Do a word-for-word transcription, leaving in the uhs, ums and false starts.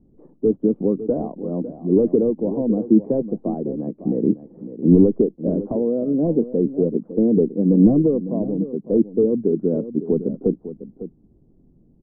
This just works out. Well, you look at Oklahoma, who testified in that committee, and you look at uh, Colorado and other states who have expanded, and the number of problems that they failed to address before they put